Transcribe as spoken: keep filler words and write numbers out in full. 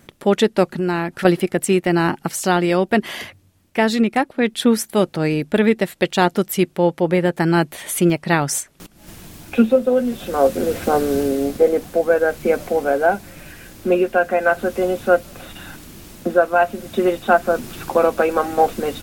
početok na kvalifikациите на Австралија Open. Кажи ни, какво е чувството и првите впечатоци по победата над Синја Краус? Чувството одлично, мислам, дали победа си е победа. Меѓутоа, кај нас во тенисот за дваесет и четири часа скоро па имам нов меч